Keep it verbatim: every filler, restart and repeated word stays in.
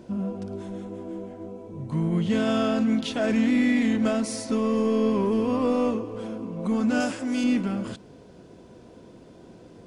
گویند کریم است و گناه میبخشد.